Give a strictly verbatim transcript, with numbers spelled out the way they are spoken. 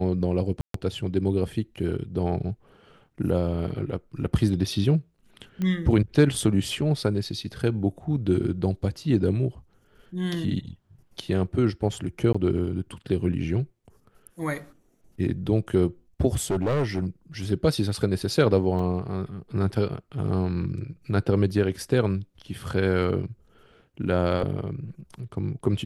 dans la représentation démographique que dans la, la, la prise de décision. Mm. Pour une telle solution, ça nécessiterait beaucoup de, d'empathie et d'amour, mm. qui, qui est un peu, je pense, le cœur de, de toutes les religions. Ouais. Et donc, euh, pour cela, je ne sais pas si ça serait nécessaire d'avoir un, un, un, inter, un, un intermédiaire externe qui ferait euh, la, comme, comme tu